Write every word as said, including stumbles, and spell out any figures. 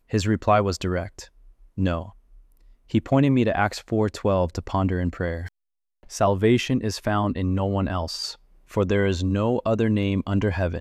His reply was direct. No. He pointed me to Acts four twelve to ponder in prayer. Salvation is found in no one else, for there is no other name under heaven